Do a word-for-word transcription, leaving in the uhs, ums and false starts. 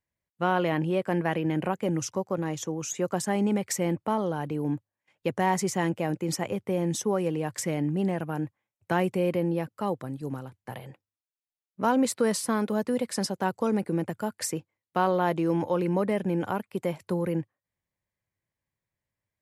Vaalean hiekanvärinen rakennuskokonaisuus, joka sai nimekseen Palladium ja pääsisäänkäyntinsä eteen suojelijakseen Minervan, taiteiden ja kaupan jumalattaren. Valmistuessaan tuhatyhdeksänsataakolmekymmentäkaksi Palladium oli modernin arkkitehtuurin